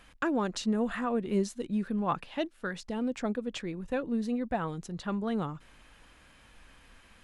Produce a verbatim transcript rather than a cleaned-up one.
I want to know how it is that you can walk headfirst down the trunk of a tree without losing your balance and tumbling off.